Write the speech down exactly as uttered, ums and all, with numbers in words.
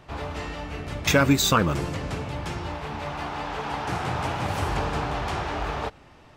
Xavi Simon.